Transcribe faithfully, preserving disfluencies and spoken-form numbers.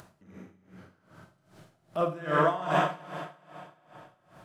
of the Aaronic